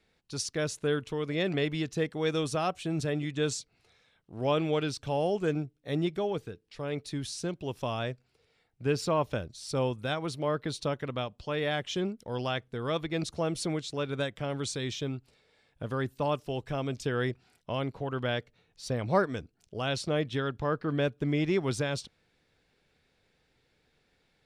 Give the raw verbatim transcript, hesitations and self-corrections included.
discussed there toward the end. Maybe you take away those options and you just run what is called and, and you go with it, trying to simplify this offense. So that was Marcus talking about play action or lack thereof against Clemson, which led to that conversation. A very thoughtful commentary on quarterback Sam Hartman. Last night, Gerad Parker met the media, was asked